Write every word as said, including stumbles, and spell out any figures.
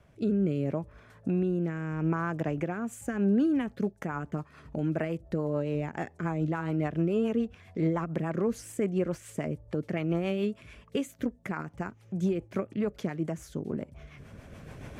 in nero, mina magra e grassa, mina truccata, ombretto e eyeliner neri, labbra rosse di rossetto, trenei e struccata dietro gli occhiali da sole.